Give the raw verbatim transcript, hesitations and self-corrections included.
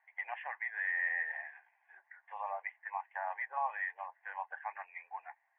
y que no se olvide de todas las víctimas que ha habido y no queremos dejarnos ninguna.